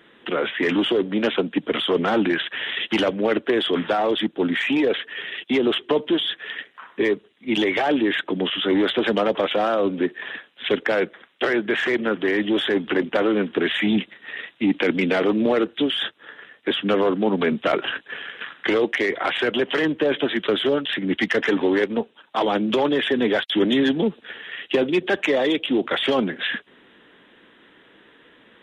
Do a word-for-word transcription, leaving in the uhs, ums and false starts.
y el uso de minas antipersonales y la muerte de soldados y policías y de los propios eh, ilegales, como sucedió esta semana pasada, donde cerca de tres decenas de ellos se enfrentaron entre sí y terminaron muertos, es un error monumental. Creo que hacerle frente a esta situación significa que el gobierno abandone ese negacionismo y admita que hay equivocaciones.